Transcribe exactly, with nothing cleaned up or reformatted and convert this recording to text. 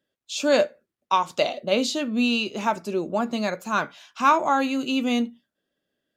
trip off that. They should be have to do one thing at a time. How are you even